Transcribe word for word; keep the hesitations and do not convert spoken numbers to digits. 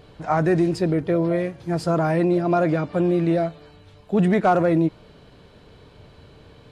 आधे दिन से बैठे हुए, यहाँ सर आए नहीं, हमारा ज्ञापन नहीं लिया, कुछ भी कार्रवाई नहीं।